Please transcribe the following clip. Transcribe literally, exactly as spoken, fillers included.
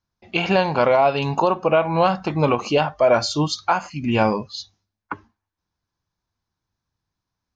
es la encargada de incorporar nuevas tecnologías para sus afiliados.